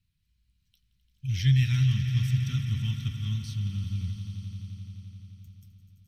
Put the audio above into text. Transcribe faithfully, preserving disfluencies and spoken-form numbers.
Le général en profita pour entreprendre son neveu.